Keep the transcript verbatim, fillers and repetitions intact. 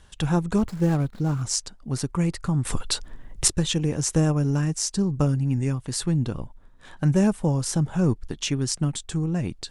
To have got there at last was a great comfort, especially as there were lights still burning in the office window, and therefore some hope that she was not too late.